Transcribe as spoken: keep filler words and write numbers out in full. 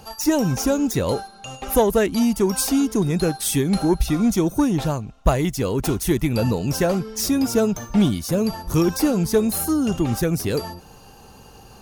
酱香酒。早在一九七九年的全国品酒会上，白酒就确定了浓香、清香、米香和酱香四种香型。